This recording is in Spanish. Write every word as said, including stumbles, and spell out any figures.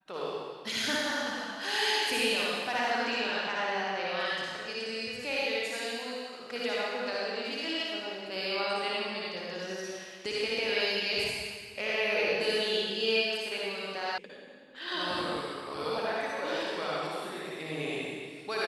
todo. Sí, no, para continuar, para la revancha, porque tú dices que yo soy muy, que yo hago preguntas muy difíciles, pues te va a hacer el momento, entonces, de que te vengues eh, de mí y de mis preguntas. No, no, ojalá que podamos, eh, bueno,